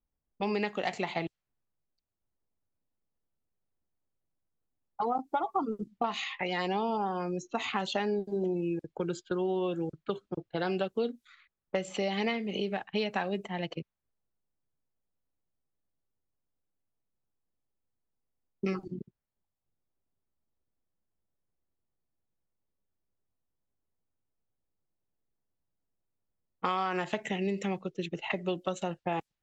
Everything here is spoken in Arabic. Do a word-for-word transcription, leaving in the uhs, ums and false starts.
المهم ناكل اكله حلوه. هو الصراحه مش صح، يعني هو مش صح عشان الكوليسترول والتخن والكلام ده كله. بس هنعمل ايه بقى، هي اتعودت على كده. مم. اه انا فاكره ان انت ما كنتش بتحب البصل فعلا.